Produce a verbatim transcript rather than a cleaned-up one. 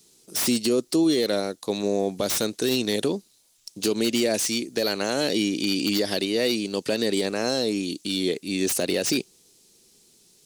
Si yo tuviera como bastante dinero, yo me iría así de la nada y, y- y viajaría y no planearía nada y, y- y estaría así.